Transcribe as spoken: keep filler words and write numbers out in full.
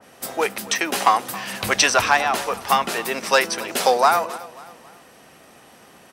Quick two pump, which is a high output pump. It inflates when you pull out.